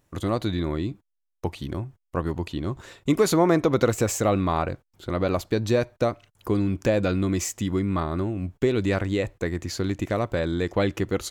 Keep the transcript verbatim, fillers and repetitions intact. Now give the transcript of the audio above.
fortunato di noi, pochino, proprio pochino, in questo momento potresti essere al mare, su una bella spiaggetta, con un tè dal nome estivo in mano, un pelo di arietta che ti solletica la pelle e qualche persona